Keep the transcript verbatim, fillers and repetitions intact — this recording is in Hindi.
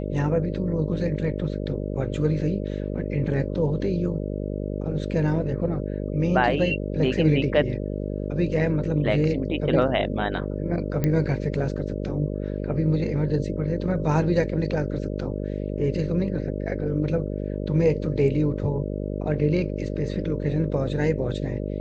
यहाँ पर भी तुम लोगों से इंटरेक्ट हो सकते हो वर्चुअली सही, बट इंटरेक्ट तो होते ही हो। और उसके अलावा देखो ना, मेन चीज भाई भाई फ्लेक्सिबिलिटी की है। अभी क्या है, मतलब मुझे कभी चलो है माना, मैं कभी मैं घर से क्लास कर सकता हूँ, कभी मुझे इमरजेंसी पड़ जाए तो मैं बाहर भी जाके अपनी क्लास कर सकता हूँ। ये चीज तुम नहीं कर सकते। अगर मतलब तुम्हें एक तो डेली उठो और डेली एक स्पेसिफिक लोकेशन पहुंचना ही पहुंचना है,